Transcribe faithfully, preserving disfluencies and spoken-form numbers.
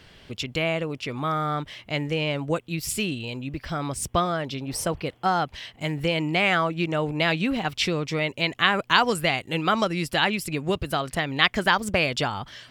with your dad or with your mom, and then what you see, and you become a sponge and you soak it up. And then now, you know, now you have children, and I, I was that. And my mother used to, I used to get whoopings all the time, not because I was bad, y'all,